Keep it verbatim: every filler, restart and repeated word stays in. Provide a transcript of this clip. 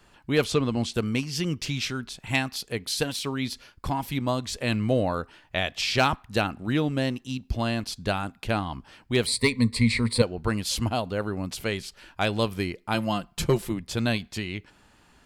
We have some of the most amazing t-shirts, hats, accessories, coffee mugs, and more at shop dot real men eat plants dot com. We have statement t-shirts that will bring a smile to everyone's face. I love the I want tofu tonight tee.